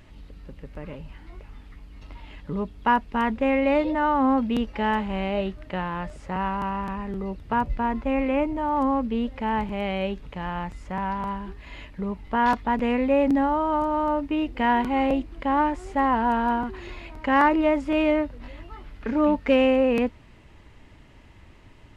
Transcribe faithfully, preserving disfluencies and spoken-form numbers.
Preparei. L'upapa delle nobica heikasa, l'upapa delle nobica heikasa, l'upapa delle nobica heikasa, kaljese ruke